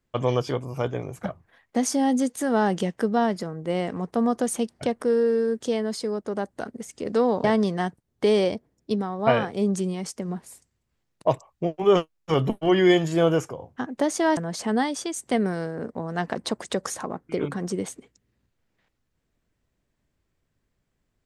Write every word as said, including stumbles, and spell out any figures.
どんな仕事されてるんですあ、か？私は実は逆バージョンで、もともと接はい。客系の仕事だったんですけど、嫌になって、今ははい。エンジニアしてます。あ、本当ですか？どういうエンジニアですか？あ、私はあの社内システムをなんかちょくちょく触ってるうん。感じですね。